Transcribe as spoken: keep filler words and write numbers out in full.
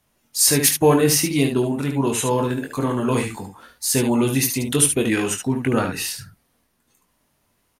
Se expone siguiendo un riguroso orden cronológico, según los distintos períodos culturales.